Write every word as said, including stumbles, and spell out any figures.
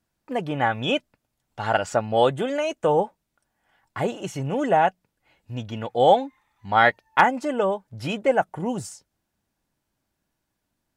na ginamit para sa module na ito ay isinulat ni Ginoong Mark Angelo G. de la Cruz.